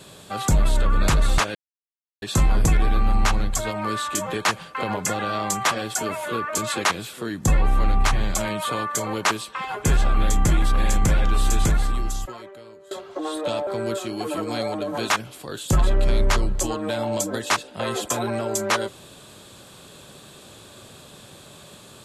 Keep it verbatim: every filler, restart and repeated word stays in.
That's why I'm stepping out of sight. I'ma hit it in the morning cause I'm whiskey dipping. Got my brother out in Cashville flipping seconds. Free bro from the can, I ain't talking whippets. Bitch, I make beats and bad decisions. You a swipe ghost. Stop, come with you if you ain't with the vision. First time she came through, pulled down my britches. I ain't spending no breath.